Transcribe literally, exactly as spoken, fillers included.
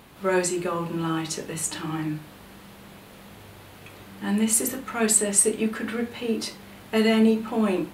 rosy golden light at this time. And this is a process that you could repeat at any point